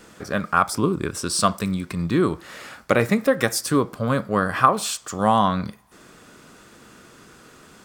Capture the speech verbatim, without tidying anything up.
And absolutely, this is something you can do. But I think there gets to a point where how strong